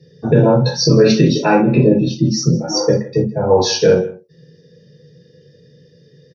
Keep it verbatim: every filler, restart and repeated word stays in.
benannt, so möchte ich einige der wichtigsten Aspekte herausstellen.